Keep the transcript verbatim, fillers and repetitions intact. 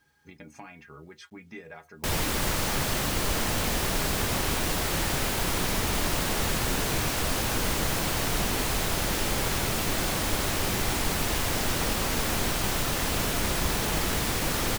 we can find her, which we did after going.